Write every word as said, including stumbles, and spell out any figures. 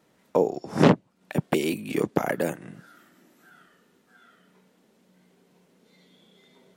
Oh, I beg your pardon.